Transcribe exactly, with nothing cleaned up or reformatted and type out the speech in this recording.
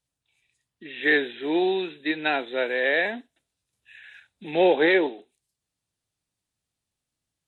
Jesus de Nazaré morreu